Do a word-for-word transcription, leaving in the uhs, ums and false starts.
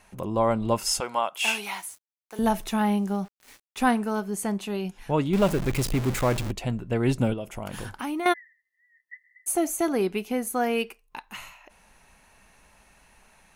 that Lauren loves so much. Oh, yes. The love triangle. Triangle of the century. Well, you loved it because people tried to pretend that there is no love triangle. I know. It's so silly because, like...